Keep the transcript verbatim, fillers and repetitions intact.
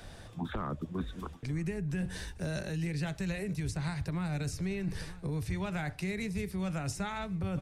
مساعد ومسمع. الوداد اللي رجعت لها انت وصححت معها رسميا وفي وضع كارثي، في وضع صعب،